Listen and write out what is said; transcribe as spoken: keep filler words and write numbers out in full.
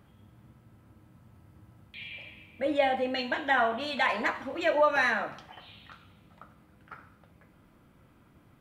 Bây giờ thì mình bắt đầu đi đậy nắp hũ dưa cua vào.